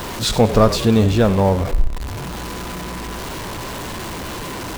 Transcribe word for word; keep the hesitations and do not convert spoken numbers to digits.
dos contratos de energia nova.